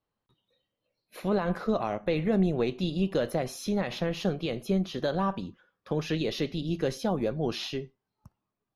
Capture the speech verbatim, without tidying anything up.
弗兰科尔被任命为第一个在西奈山圣殿兼职的拉比，同时也是第一个校园牧师。